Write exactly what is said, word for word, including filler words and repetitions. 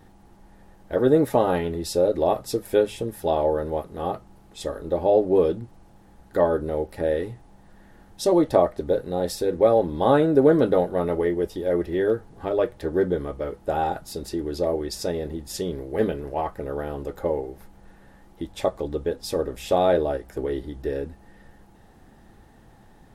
"Everything fine," he said. "Lots of fish and flour and whatnot. Starting to haul wood. Garden okay." So we talked a bit, and I said, "Well, mind the women don't run away with you out here." I liked to rib him about that, since he was always saying he'd seen women walking around the cove. He chuckled a bit, sort of shy-like, the way he did.